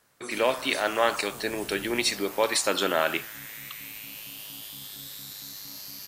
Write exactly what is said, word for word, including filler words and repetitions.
I due piloti hanno anche ottenuto gli unici due podi stagionali.